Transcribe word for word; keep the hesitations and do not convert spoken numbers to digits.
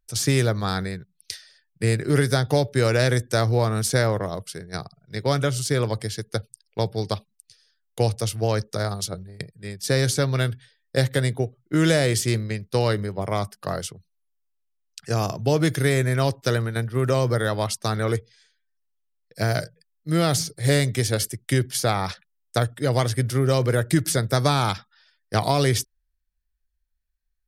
silmää, niin, niin yritetään kopioida erittäin huonoin seurauksin. Ja niin kuin Anderson Silvakin sitten lopulta kohtasi voittajansa, niin, niin se ei ole semmoinen ehkä niin kuin yleisimmin toimiva ratkaisu. Ja Bobby Greenin otteleminen Drew Doberia vastaan niin oli äh, myös henkisesti kypsää, tai, ja varsinkin Drew Doberia kypsentävää ja alist